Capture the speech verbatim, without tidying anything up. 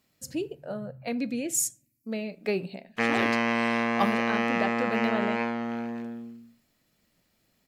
भी M B B S में गई हैं, राइट, और आप डॉक्टर बनने वाले हैं।